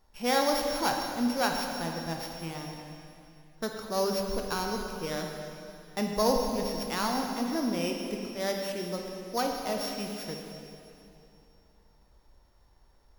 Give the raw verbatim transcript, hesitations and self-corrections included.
Hair was cut and dressed by the best hand, her clothes put on with care, and both Missus Allen and her maid declared she looked quite as she should be.